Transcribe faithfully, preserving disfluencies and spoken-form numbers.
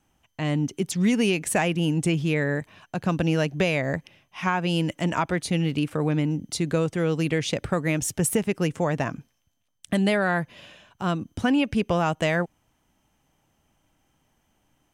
And it's really exciting to hear a company like Bayer having an opportunity for women to go through a leadership program specifically for them. And there are um, plenty of people out there